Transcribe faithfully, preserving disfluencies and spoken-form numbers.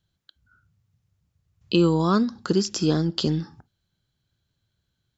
иоанн крестьянкин